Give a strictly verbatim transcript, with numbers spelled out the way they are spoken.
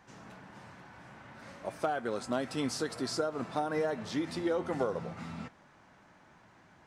A fabulous nineteen sixty-seven Pontiac G T O convertible.